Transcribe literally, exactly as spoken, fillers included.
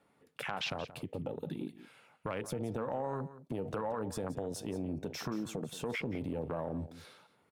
cash out capability, right? So I mean, there are, you know, there are examples in the true sort of social media realm